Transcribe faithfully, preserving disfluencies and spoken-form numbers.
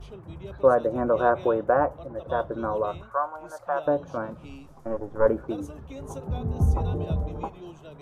Slide the handle halfway back and the tap is now locked firmly in the tap X line and it is ready for use.